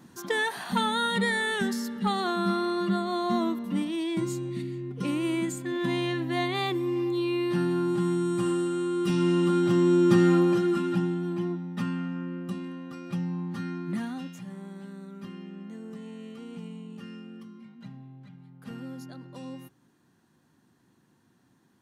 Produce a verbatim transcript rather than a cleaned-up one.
The hardest part of this is leaving you. Now turn away, 'cause I'm over.